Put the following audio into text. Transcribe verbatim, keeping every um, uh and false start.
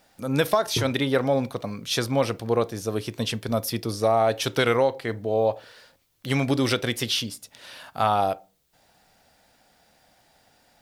Не факт, що Андрій Ярмоленко там ще зможе поборотись за вихід на чемпіонат світу за чотири роки, бо йому буде вже тридцять шість. А...